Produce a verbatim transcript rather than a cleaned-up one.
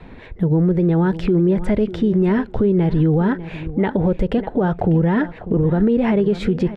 Naguo muthenya wa kiumia tariki inya kwina riũa na ũhotekeku wa kuura ũrũgamĩire harĩ gĩcunjĩ